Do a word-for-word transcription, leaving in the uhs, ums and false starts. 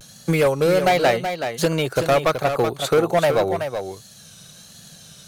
गामियावनो नायलाय जोंनि खोथा बाथ्राखौ सोर गनायबावो